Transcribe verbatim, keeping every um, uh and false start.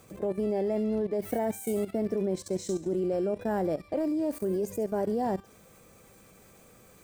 Provine lemnul de frasin pentru meșteșugurile locale. Relieful este variat.